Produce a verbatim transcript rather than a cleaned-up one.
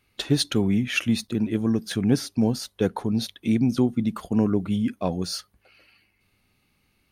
T-History schließt den Evolutionismus der Kunst ebenso wie die Chronologie aus.